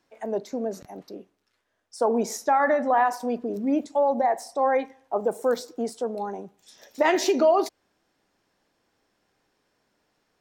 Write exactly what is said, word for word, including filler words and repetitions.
and the tomb is empty. So we started last week, we retold that story of the first Easter morning. Then she goes